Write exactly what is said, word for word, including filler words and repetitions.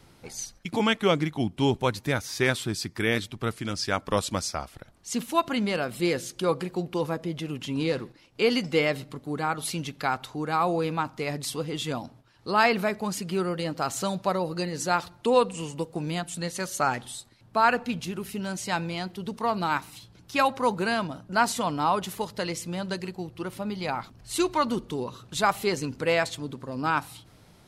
E como é que o agricultor pode ter acesso a esse crédito para financiar a próxima safra? Se for a primeira vez que o agricultor vai pedir o dinheiro, ele deve procurar o sindicato rural ou Emater de sua região. Lá ele vai conseguir orientação para organizar todos os documentos necessários para pedir o financiamento do PRONAF, que é o Programa Nacional de Fortalecimento da Agricultura Familiar. Se o produtor já fez empréstimo do PRONAF,